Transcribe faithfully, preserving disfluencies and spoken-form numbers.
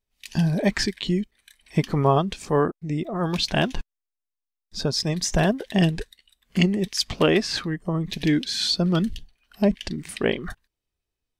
uh, execute a command for the armor stand. So it's named stand, and in its place we're going to do summon item frame.